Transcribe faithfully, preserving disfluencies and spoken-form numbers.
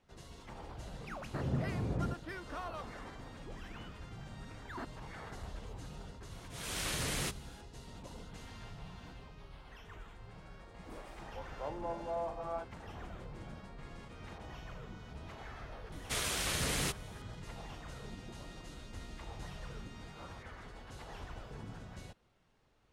Aim for the two columns! وصلى الله عليه.